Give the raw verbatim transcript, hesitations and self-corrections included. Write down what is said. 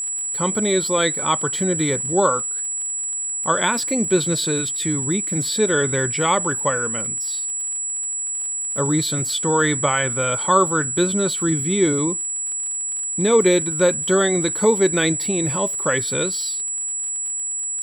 companies like Opportunity at Work are asking businesses to reconsider their job requirements. A recent story by the Harvard Business Review noted that during the COVID nineteen health crisis,